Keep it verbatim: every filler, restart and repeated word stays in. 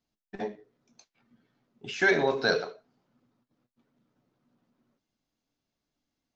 еще и вот это.